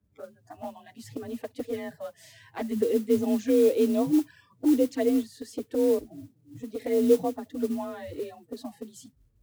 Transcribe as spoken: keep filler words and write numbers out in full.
notamment dans l'industrie manufacturière, a des, des enjeux énormes, ou des challenges sociétaux. Je dirais l'Europe à tout le moins, et on peut s'en féliciter.